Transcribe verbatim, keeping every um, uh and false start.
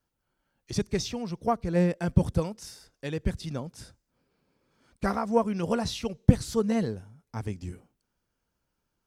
Et cette question, je crois qu'elle est importante, elle est pertinente, car avoir une relation personnelle avec Dieu,